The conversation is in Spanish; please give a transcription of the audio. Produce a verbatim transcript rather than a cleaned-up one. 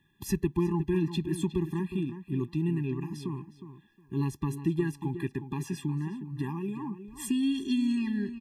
Se te puede romper el chip, es súper frágil y lo tienen en el brazo. Las pastillas con que te pases una, ya valió. Sí, y